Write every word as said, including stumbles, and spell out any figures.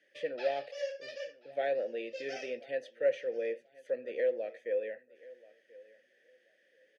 rocked violently due to the intense pressure wave from the airlock failure.